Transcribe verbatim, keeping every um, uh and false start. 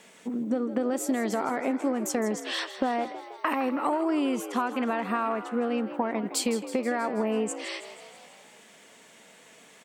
the, the listeners are influencers, but I'm always talking about how it's really important to figure out ways